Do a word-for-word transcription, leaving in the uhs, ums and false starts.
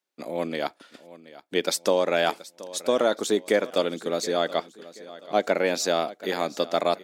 on ja, niitä storeja. Storeja kun siinä kertoo, niin kyllä siinä aika, aika riensi ja ihan tota rat,